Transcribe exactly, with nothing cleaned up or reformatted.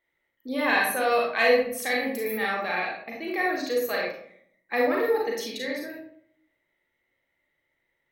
Yeah, so I started doing now that I think I was just like, I wonder what the teachers were